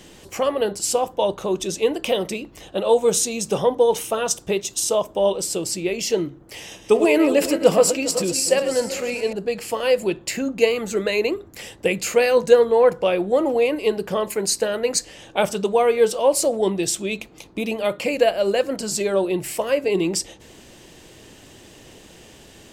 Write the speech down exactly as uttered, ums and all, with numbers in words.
prominent softball coaches in the county and oversees the Humboldt Fast Pitch Softball Association. The win lifted the Huskies to seven and three in the Big Five with two games remaining. They trailed Del Norte by one win in the conference standings after the Warriors also won this week, beating Arcata eleven to zero in five innings.